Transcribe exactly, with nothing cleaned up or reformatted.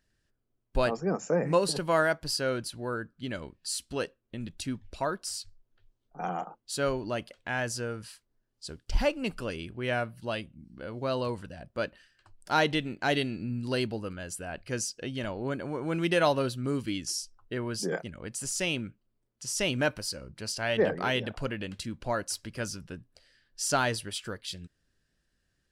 But I was gonna say. most of our episodes were, you know, split into two parts. Ah. So, like, as of... So, technically, we have, like, well over that. But I didn't I didn't label them as that. Because, you know, when when we did all those movies, it was, yeah. you know, it's the same... the same episode, just I had, yeah, to, yeah, I had yeah. to put it in two parts because of the size restriction.